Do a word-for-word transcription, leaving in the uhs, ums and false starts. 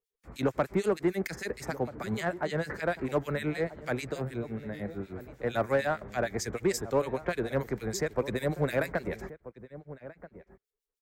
Y los partidos lo que tienen que hacer es acompañar a Janel Jara y no ponerle palitos en, en, en la rueda para que se tropiece. Todo lo contrario, tenemos que potenciar porque tenemos una gran candidata. Porque tenemos una gran candidata.